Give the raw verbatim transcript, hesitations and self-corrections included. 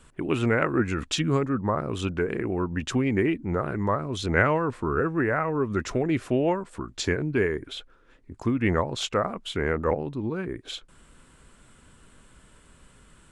It was an average of two hundred miles a day, or between eight and nine miles an hour for every hour of the twenty-four for ten days, including all stops and all delays.